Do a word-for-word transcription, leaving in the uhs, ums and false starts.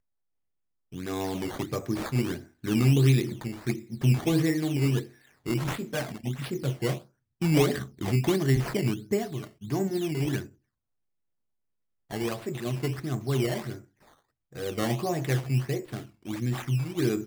Non, mais c'est pas possible. Le nombril, ils t'ont fait, ils t'ont creusé le nombril. Et je sais pas, mais tu sais pas quoi? Hier, j'ai quand même réussi à me perdre dans mon nombril. Allez, en fait, j'ai entrepris un voyage, euh, bah encore avec la trompette, où je me suis dit, euh,